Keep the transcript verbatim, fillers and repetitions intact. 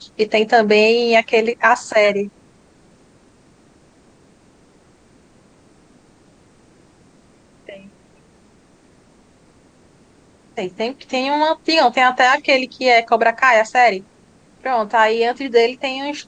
E tem também aquele, a série. Tem, tem, tem, tem uma. Tem, tem até aquele que é Cobra Kai, a série. Pronto, aí antes dele tem uns